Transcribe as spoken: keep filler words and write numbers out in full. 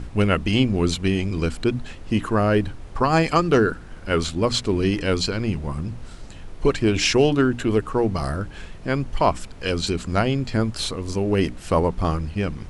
When a beam was being lifted, he cried, "Pry under!" as lustily as anyone, put his shoulder to the crowbar, and puffed as if nine-tenths of the weight fell upon him.